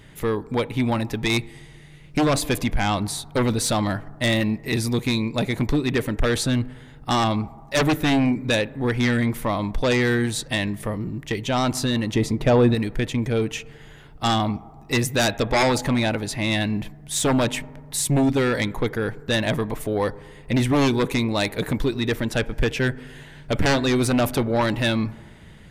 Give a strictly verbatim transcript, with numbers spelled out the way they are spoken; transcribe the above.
for what he wanted to be. He lost fifty pounds over the summer and is looking like a completely different person. Um, everything that we're hearing from players and from Jay Johnson and Jason Kelly, the new pitching coach, um, is that the ball is coming out of his hand so much smoother and quicker than ever before. And he's really looking like a completely different type of pitcher. Apparently it was enough to warrant him